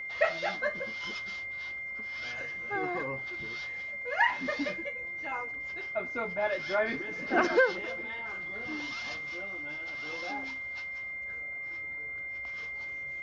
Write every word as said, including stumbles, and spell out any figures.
Jumped. I'm so bad at driving. Yeah, man, I'm grilling. I'm grilling, man. I grill that.